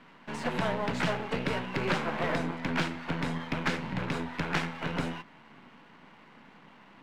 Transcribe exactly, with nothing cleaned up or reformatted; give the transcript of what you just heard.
To find one strong to get the upper hand.